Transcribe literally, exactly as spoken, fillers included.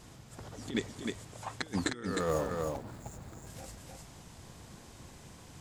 Get it, get it. Good girl.